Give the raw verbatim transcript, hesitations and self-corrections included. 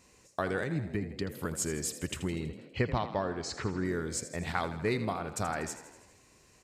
Are there any big differences between hip-hop artists' careers and how they monetize